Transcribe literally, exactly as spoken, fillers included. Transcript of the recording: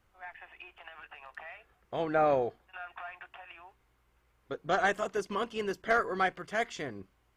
to access each and everything, okay? Oh no. And I'm trying to tell you. But but I thought this monkey and this parrot were my protection.